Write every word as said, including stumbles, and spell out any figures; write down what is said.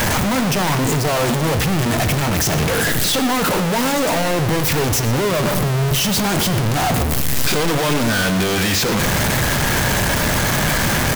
Mark John is our European economics editor. So Mark, why are birth rates in Europe just not keeping up? So on the one hand, there are these sort of